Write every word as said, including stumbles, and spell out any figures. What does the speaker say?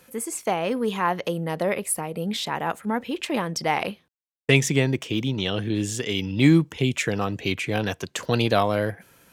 This is Faye. We have another exciting shout out from our Patreon today. Thanks again to Katie Neal, who's a new patron on Patreon at the twenty dollars